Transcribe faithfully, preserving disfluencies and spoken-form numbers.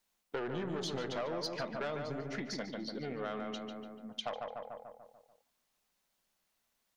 There are numerous motels, campgrounds and retreat centres in and around Mattawa.